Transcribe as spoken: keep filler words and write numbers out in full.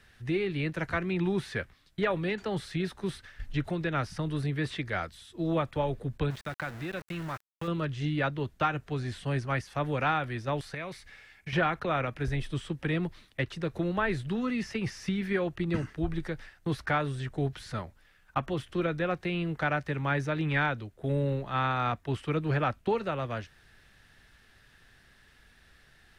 Dele entra Carmen Lúcia e aumentam os riscos de condenação dos investigados. O atual ocupante da cadeira tem uma fama de adotar posições mais favoráveis aos réus. Já, claro, a presidente do Supremo é tida como mais dura e sensível à opinião pública nos casos de corrupção. A postura dela tem um caráter mais alinhado com a postura do relator da Lava Jato.